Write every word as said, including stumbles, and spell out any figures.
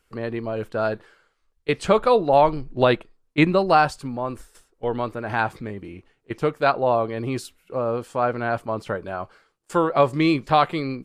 Mandy might have died. It took a long, like, in the last month or month and a half, maybe, it took that long, and he's uh, five and a half months right now, for of me talking